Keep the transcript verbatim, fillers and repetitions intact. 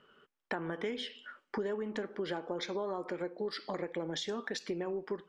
Tanmateix, podeu interposar qualsevol altre recurs o reclamació que estimeu oportú.